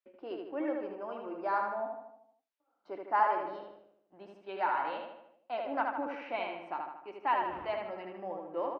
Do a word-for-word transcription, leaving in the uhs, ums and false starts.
che quello che noi vogliamo cercare di, di spiegare è una coscienza che sta all'interno del mondo